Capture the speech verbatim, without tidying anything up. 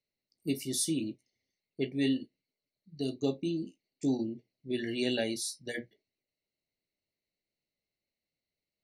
If you see, it will the Guppy tool will realize that